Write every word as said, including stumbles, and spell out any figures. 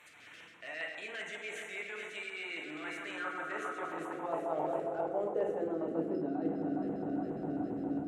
É inadmissível que nós tenhamos esse tipo de situação acontecendo na nossa cidade.